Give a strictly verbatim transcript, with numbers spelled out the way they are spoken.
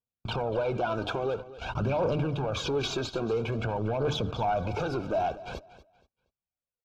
our way down the toilet. Uh, they all enter into our sewage system. They enter into our water supply. Because of that,